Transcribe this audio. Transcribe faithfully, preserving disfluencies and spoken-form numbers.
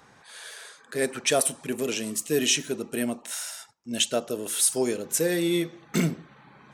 където част от привържениците решиха да приемат нещата в свои ръце и